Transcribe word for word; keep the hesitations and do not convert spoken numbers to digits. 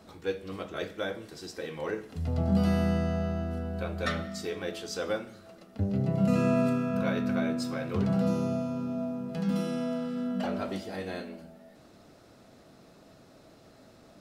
komplett Nummer gleich bleiben, das ist der E-Moll, dann der C Major sieben, drei drei zwei null, dann habe ich einen